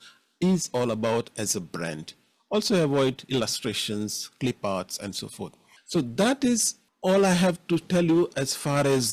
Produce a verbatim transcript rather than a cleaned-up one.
is all about as a brand. Also avoid illustrations, clip arts, and so forth. So that is all I have to tell you as far as